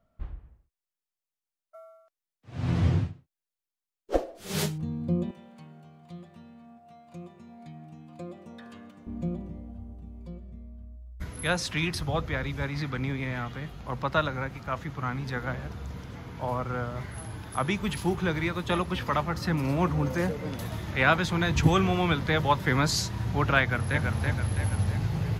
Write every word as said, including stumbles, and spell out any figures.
यार स्ट्रीट्स बहुत प्यारी प्यारी सी बनी हुई है यहाँ पे, और पता लग रहा है कि काफ़ी पुरानी जगह है। और अभी कुछ भूख लग रही है तो चलो कुछ फटाफट से मोमो ढूंढते हैं। यहाँ पे सुना है झोल मोमो मिलते हैं बहुत फेमस, वो ट्राई करते हैं करते हैं करते हैं करते हैं